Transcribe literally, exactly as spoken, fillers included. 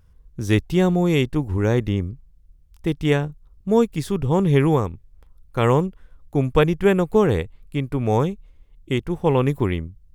যেতিয়া মই এইটো ঘূৰাই দিম তেতিয়া মই কিছু ধন হেৰুৱাম কাৰণ কোম্পানীটোৱে নকৰে কিন্তু মই এইটো সলনি কৰিম।